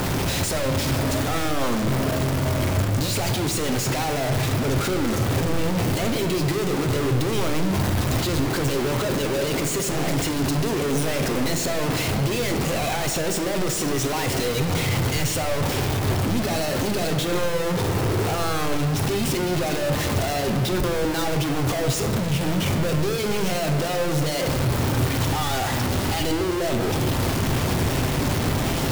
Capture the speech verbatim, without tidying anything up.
So, um, just like you were saying, the scholar with a criminal, mm-hmm. they didn't get good at what they were doing just because they woke up that way. They consistently continued to do it. Exactly. And so, then, all right, so there's levels to this life thing. And so, you got a, you got a general um, thief and you got a, a general knowledgeable person. Mm-hmm. But then you have those that are at a new level.